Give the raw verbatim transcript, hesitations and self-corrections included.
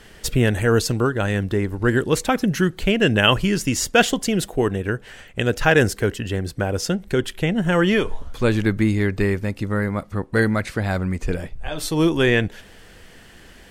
E S P N Harrisonburg, I am Dave Riggert. Let's talk to Drew Kanan now. He is the special teams coordinator and the tight ends coach at James Madison. Coach Kanan, how are you? Pleasure to be here, Dave. Thank you very much for, very much for having me today. Absolutely. And